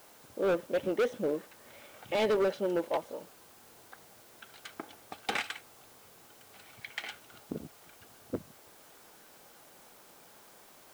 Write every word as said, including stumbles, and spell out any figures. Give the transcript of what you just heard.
Or making this move. And the Wilson will move also.